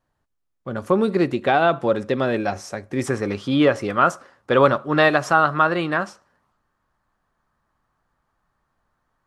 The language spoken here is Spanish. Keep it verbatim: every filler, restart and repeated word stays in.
Bueno, fue muy criticada por el tema de las actrices elegidas y demás, pero bueno, una de las hadas madrinas